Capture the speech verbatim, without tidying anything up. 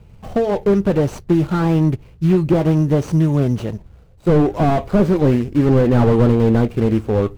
whole impetus behind you getting this new engine? So uh, presently, even right now, we're running a nineteen eighty-four